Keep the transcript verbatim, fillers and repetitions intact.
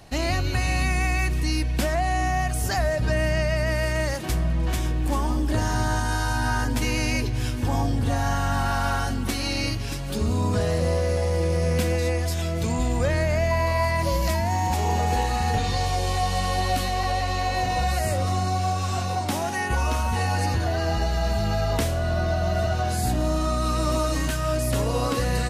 E metti per saper quão grande, quão grande tu és, tu és poderoso, poderoso, poderoso.